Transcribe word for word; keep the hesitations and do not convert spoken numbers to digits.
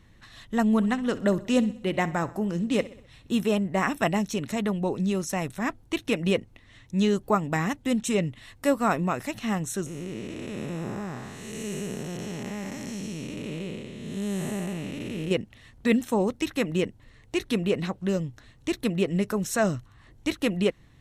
Là nguồn năng lượng đầu tiên để đảm bảo cung ứng điện, e vê en đã và đang triển khai đồng bộ nhiều giải pháp tiết kiệm điện như quảng bá, tuyên truyền, kêu gọi mọi khách hàng sử dụng điện, tuyến phố tiết kiệm điện, tiết kiệm điện học đường, tiết kiệm điện nơi công sở, tiết kiệm điện